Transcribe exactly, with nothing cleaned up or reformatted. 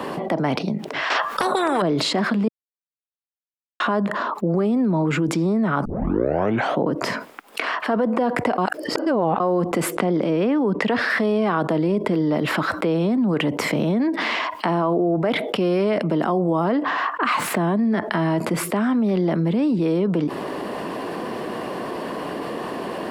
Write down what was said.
تمارين. أول شغلة حد وين موجودين على الحوض، فبدك تقع أو تستلقي وترخي عضلات الفخذين والردفين، وبركي بالأول أحسن تستعمل مراية بال